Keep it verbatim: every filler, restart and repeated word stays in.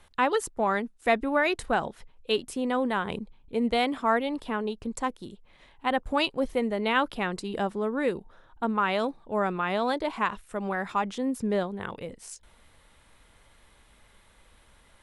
I was born February twelfth, eighteen oh nine, in then Hardin County, Kentucky, at a point within the now county of LaRue, a mile or a mile and a half from where Hodgens Mill now is.